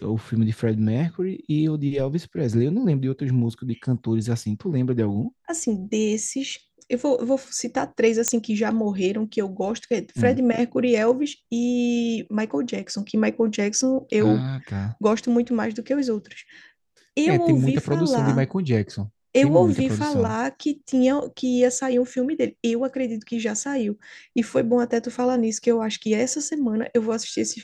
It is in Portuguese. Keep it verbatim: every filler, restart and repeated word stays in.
o filme de Freddie Mercury e o de Elvis Presley. Eu não lembro de outros músicos, de cantores assim. Tu lembra de algum? Assim, desses, eu vou, eu vou citar três, assim, que já morreram, que eu gosto, que é Freddie Hum. Mercury, Elvis e Michael Jackson, que Michael Jackson eu Ah, tá. gosto muito mais do que os outros. Eu É, tem ouvi muita produção de falar Michael Jackson. Tem Eu muita ouvi produção. falar que tinha, que ia sair um filme dele. Eu acredito que já saiu. E foi bom até tu falar nisso, que eu acho que essa semana eu vou assistir esse